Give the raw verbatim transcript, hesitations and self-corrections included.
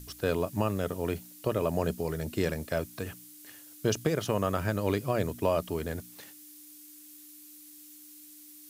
perusteella Manner oli todella monipuolinen kielenkäyttäjä. Myös persoonana hän oli ainutlaatuinen.